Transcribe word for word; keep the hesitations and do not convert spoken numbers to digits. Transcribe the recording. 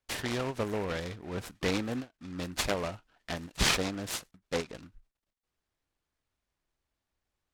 Trio Valore with Damon Minchella and Seamus Bagan.